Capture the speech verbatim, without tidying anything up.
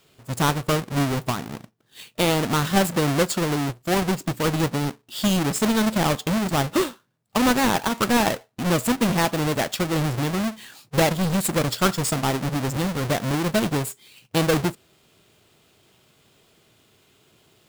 photographer, we will find one. And my husband, literally four weeks before the event, he was sitting on the couch and he was like, oh my God, I forgot. You know, something happened and it got triggered in his memory that he used to go to church with somebody when he was younger that moved to Vegas, and they did